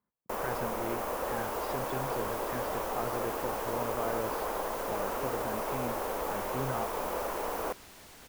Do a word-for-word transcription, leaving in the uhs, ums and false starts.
presently have symptoms and have tested positive for coronavirus or COVID nineteen, I do not